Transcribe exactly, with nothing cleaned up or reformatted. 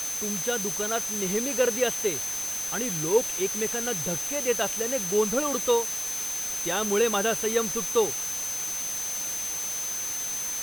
तुमच्या दुकानात नेहमी गर्दी असते आणि लोक एकमेकांना धक्के देत असल्याने गोंधळ उडतो, त्यामुळे माझा संयम सुटतो.